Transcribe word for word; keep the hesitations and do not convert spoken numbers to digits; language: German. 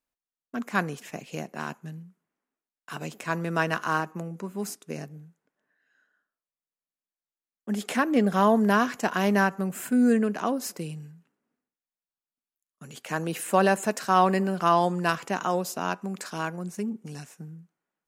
Man kann nicht verkehrt atmen, aber ich kann mir meiner Atmung bewusst werden. Und ich kann den Raum nach der Einatmung fühlen und ausdehnen. Und ich kann mich voller Vertrauen in den Raum nach der Ausatmung tragen und sinken lassen.